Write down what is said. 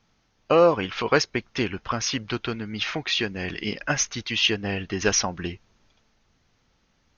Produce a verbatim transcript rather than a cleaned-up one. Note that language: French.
Or, il faut respecter le principe d'autonomie fonctionnelle et institutionnelle des assemblées.